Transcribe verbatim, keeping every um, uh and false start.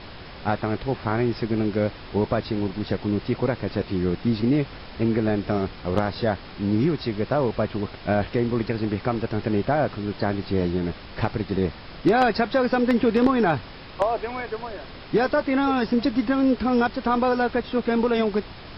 啊，当托反映是个那个我把进我估下可能地过来开始提有，第一呢，英格兰当 Russia 你有这个到我把就呃，跟不了这个别看的当天他可能讲的这样呢，卡不着的。呀，差不多something就demo ina。哦，demo demo ya。呀，他听了甚至地方他俺这他们那个说跟不了用个。